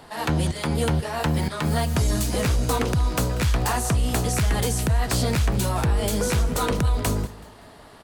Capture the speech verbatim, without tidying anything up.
I see the satisfaction in your eyes.